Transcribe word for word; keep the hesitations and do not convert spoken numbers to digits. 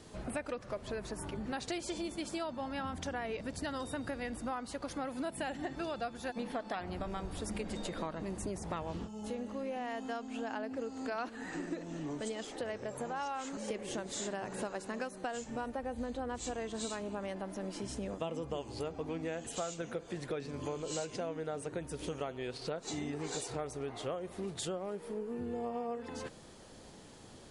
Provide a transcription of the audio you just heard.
Za krótko przede wszystkim. Na szczęście się nic nie śniło, bo miałam wczoraj wycinaną ósemkę, więc bałam się koszmarów w nocy, ale było dobrze. Mi fatalnie, bo mam wszystkie dzieci chore, więc nie spałam. Dziękuję, dobrze, ale krótko, ponieważ wczoraj pracowałam. Dzisiaj przyszłam się zrelaksować na gospel. Byłam taka zmęczona wczoraj, że chyba nie pamiętam, co mi się śniło. Bardzo dobrze. Ogólnie spałem tylko pięć godzin, bo naleciało mnie na zakońcu w przebraniu jeszcze i tylko słuchałem sobie Joyful, Joyful Lord.